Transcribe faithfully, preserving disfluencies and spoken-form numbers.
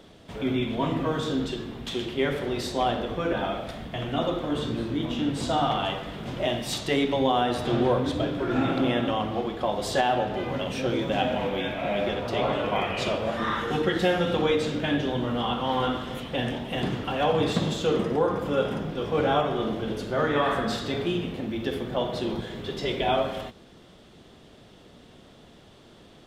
You need one person to, to carefully slide the hood out and another person to reach inside and stabilize the works by putting the hand on what we call the saddle board. I'll show you that when we, when we get it taken apart. So we'll pretend that the weights and pendulum are not on, and, and I always just sort of work the, the hood out a little bit. It's very often sticky. It can be difficult to, to take out.